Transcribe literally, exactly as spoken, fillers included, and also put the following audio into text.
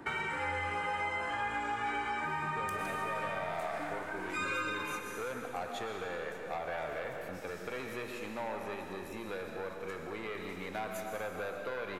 În acele areale, între treizeci și nouăzeci de zile vor trebui eliminați prădătorii